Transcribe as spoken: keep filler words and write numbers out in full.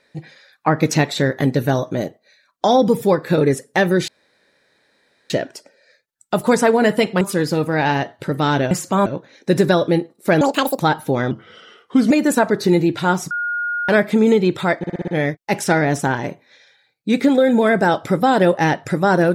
architecture, and development, all before code is ever shipped. Of course, I want to thank my sponsors over at Privado, the development-friendly platform, who's made this opportunity possible, and our community partner, X R S I. You can learn more about Privado at privado